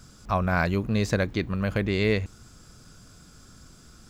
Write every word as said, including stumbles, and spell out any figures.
เอาหน้ายุคนี้เศรษฐกิจมันไม่ค่อยดี